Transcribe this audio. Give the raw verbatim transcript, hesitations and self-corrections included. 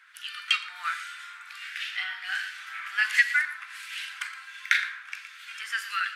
You could put more. And uh, black pepper. This is what